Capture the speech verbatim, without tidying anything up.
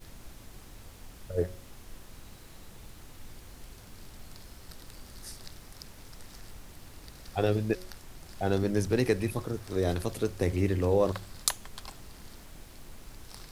أيوة. انا بالن... انا بالنسبه لي كانت دي فقره، يعني فتره تغيير اللي هو